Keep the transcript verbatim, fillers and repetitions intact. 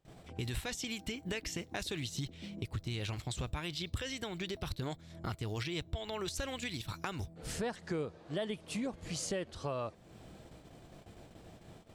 et de facilité d'accès à celui-ci. Écoutez Jean-François Parigi, président du département, interrogé pendant le Salon du Livre à Meaux. Faire que la lecture puisse être